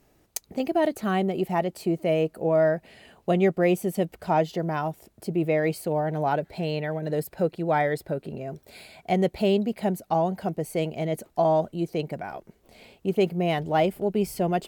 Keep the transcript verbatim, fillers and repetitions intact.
Think about a time that you've had a toothache or when your braces have caused your mouth to be very sore and a lot of pain, or one of those pokey wires poking you. And the pain becomes all encompassing and it's all you think about. You think, man, life will be so much